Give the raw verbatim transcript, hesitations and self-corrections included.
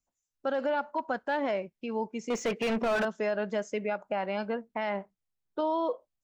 पर अगर आपको पता है कि वो किसी सेकेंड थर्ड अफेयर जैसे भी आप कह रहे हैं अगर है, तो